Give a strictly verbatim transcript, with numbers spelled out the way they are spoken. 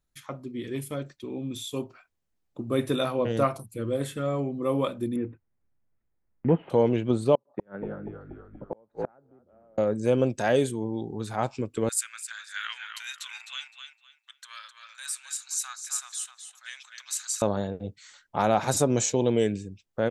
مفيش حد بيقرفك، تقوم الصبح كوباية القهوة مم. بتاعتك يا باشا ومروق دنيتك. بص، هو مش بالظبط يعني يعني يعني يعني هو ساعات بيبقى زي ما انت عايز، و- وساعات ما بتبقى زي ما زي زي اول ما ابتديت الاونلاين كنت بقى بقى لازم مثلا الساعه تسعة الصبح، فاهم؟ كنت بصحى سبعة يعني، على حسب ما الشغل ما ينزل، فاهم؟